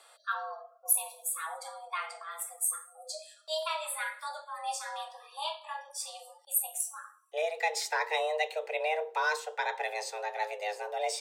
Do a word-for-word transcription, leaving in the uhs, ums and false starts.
ao, o centro de saúde, a unidade básica de saúde, e realizar todo o planejamento reprodutivo e sexual. Lérica destaca ainda que o primeiro passo para a prevenção da gravidez na adolescência